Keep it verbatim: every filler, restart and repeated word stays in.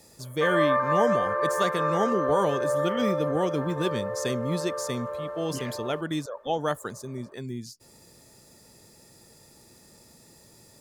It's very normal. It's like a normal world. It's literally the world that we live in. Same music, same people, same yeah. celebrities are all referenced in these in these